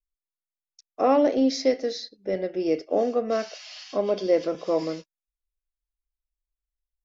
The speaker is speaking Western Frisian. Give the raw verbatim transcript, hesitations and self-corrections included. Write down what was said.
Alle ynsitters binne by it ûngemak om it libben kommen.